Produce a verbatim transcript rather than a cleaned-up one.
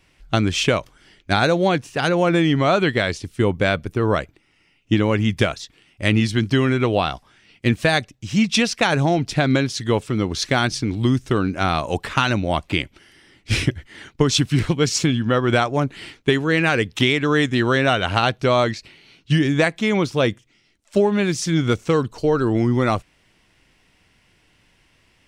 on the show. Now, I don't want I don't want any of my other guys to feel bad, but they're right. You know what? He does, and he's been doing it a while. In fact, he just got home ten minutes ago from the Wisconsin Lutheran uh, Oconomowoc game. Bush, if you're listening, you remember that one? They ran out of Gatorade. They ran out of hot dogs. You, that game was like four minutes into the third quarter when we went off.